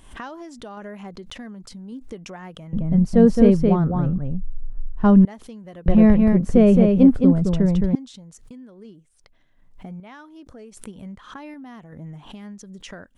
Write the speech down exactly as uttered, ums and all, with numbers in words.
how his daughter had determined to meet the dragon and so, and so save, save Wantley. How nothing that a parent, parent could say had influenced her intentions in the least, and now he placed the entire matter in the hands of the church.